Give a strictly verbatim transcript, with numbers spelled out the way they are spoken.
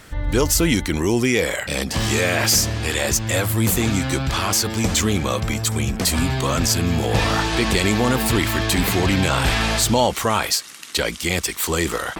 Built so you can rule the air. And yes, it has everything you could possibly dream of between two buns and more. Pick any one of three for two forty-nine. Small price, gigantic flavor.